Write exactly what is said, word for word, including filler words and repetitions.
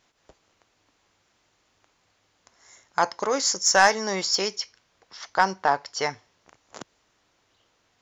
открой социальную сеть вконтакте